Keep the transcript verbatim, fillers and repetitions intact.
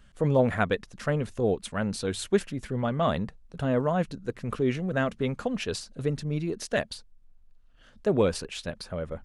From long habit, the train of thoughts ran so swiftly through my mind that I arrived at the conclusion without being conscious of intermediate steps. There were such steps, however.